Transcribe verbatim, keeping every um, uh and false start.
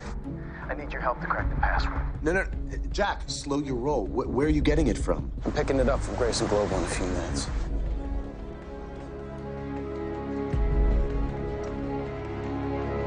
I need your help to crack the password. No, no, Jack, slow your roll. Where, where are you getting it from? I'm picking it up from Grayson Global in a few minutes.